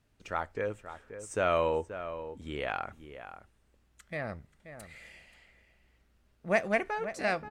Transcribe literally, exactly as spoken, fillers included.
attractive. Attractive. So, so yeah, yeah, yeah, yeah. What what about? What, uh,